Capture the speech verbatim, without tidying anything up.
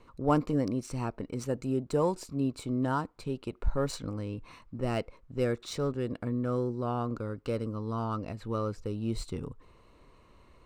one thing that needs to happen is that the adults need to not take it personally that their children are no longer getting along as well as they used to.